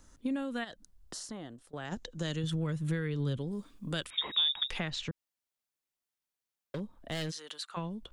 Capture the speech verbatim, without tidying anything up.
You know that sand flat that is worth very little, but pasture, as it is called?